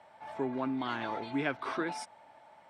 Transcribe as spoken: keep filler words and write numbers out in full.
for one mile. We have Chris